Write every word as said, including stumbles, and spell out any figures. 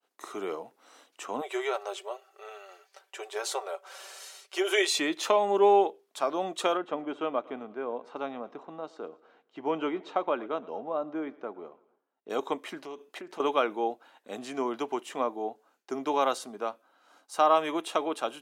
그래요? 저는 기억이 안 나지만 음, 존재했었네요. 김수희 씨, 처음으로 자동차를 정비소에 맡겼는데요. 사장님한테 혼났어요. 기본적인 차 관리가 너무 안 되어 있다고요. 에어컨 필터, 필터도 갈고 엔진 오일도 보충하고 등도 갈았습니다. 사람이고 차고 자주